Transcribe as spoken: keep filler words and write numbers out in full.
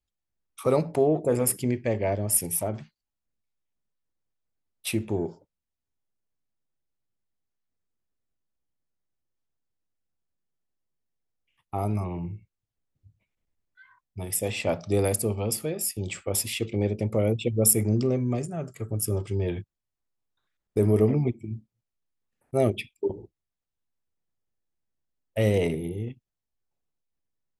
Foram poucas as que me pegaram assim, sabe? Tipo, ah, não. Não, isso é chato. The Last of Us foi assim, tipo, eu assisti a primeira temporada, chegou a segunda, não lembro mais nada do que aconteceu na primeira. Demorou muito. Não, tipo, é.